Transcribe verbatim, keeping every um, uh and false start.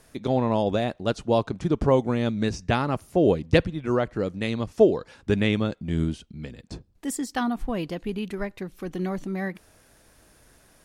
Get going on all that. Let's welcome to the program Miss Donna Foy, Deputy Director of NAMA for the NAMA News Minute. This is Donna Foy, Deputy Director for the North American.